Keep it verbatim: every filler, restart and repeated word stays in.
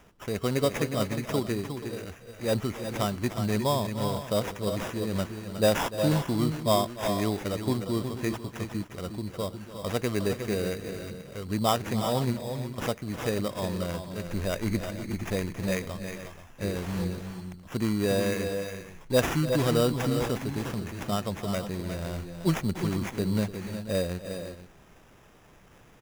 Så jeg kunne egentlig godt tænke mig, at vi lige tog det i antidstegn lidt nemmere først, hvor vi siger, jamen lad os kun gå ud fra Geo, eller kun gå ud fra Facebook-trafik, eller kun fra, og så kan vi lægge remarketing oveni, og så kan vi tale om de her ikke-digitale kanaler. Fordi lad os sige, at du har lavet en teaser til det, som vi snakker om, som er det ultimativt spændende.